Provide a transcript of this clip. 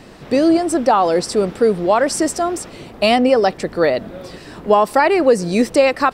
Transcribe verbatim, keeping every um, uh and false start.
billions of dollars to improve water systems and the electric grid. While Friday was Youth Day at COP